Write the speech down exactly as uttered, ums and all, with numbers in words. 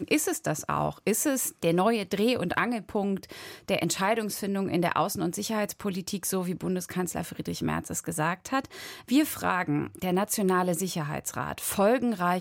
Ist es das auch? Ist es der neue Dreh- und Angelpunkt der Entscheidungsfindung in der Außen- und Sicherheitspolitik, so wie Bundeskanzler Friedrich Merz es gesagt hat? Wir fragen der Nationale Sicherheitsrat, folgenreich